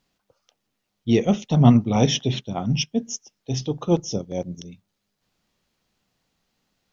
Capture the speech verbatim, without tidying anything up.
Je öfter man Bleistifte anspitzt, desto kürzer werden sie.